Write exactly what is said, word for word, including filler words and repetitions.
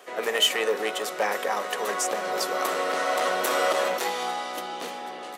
a ministry that reaches back out towards them as well.